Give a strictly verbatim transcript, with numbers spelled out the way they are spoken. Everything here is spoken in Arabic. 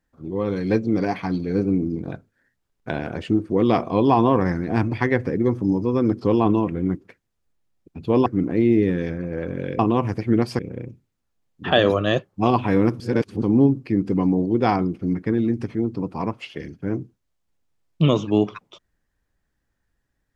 اللي هو لازم الاقي حل، لازم آه، اشوف ولا اولع نار. يعني اهم حاجه تقريبا في الموضوع ده انك تولع نار، لانك هتولع من اي آه، نار هتحمي نفسك. بحيث حيوانات. اه حيوانات مسيرة ممكن تبقى موجوده على في المكان اللي انت فيه وانت ما تعرفش، يعني فاهم. مظبوط.